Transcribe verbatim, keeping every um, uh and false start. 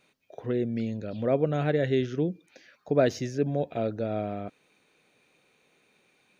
kureminga. Murabona hariya hejuru ko bashyizemo aga